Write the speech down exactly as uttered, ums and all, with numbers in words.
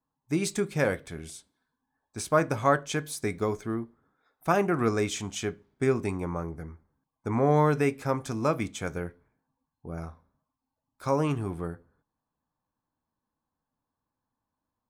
These two characters, despite the hardships they go through, find a relationship building among them. The more they come to love each other, well, Colleen Hoover